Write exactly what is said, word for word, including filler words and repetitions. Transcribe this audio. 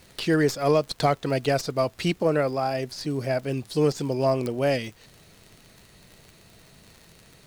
Curious, I love to talk to my guests about people in their lives who have influenced them along the way.